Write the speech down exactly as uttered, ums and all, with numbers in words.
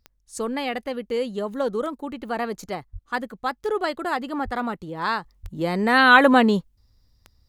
சொன்ன எடத்த விட்டு எவ்ளோ தூரம் கூட்டிட்டு வர வச்சுட்ட, அதுக்கு பத்து ரூபாய் கூட அதிகமா தர மாட்டியா? என்ன ஆளும்மா நீ?